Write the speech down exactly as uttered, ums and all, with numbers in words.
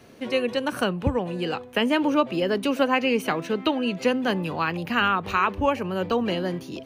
这个真的很不容易了。咱先不说别的，就说它这个小车动力真的牛啊！你看啊，爬坡什么的都没问题。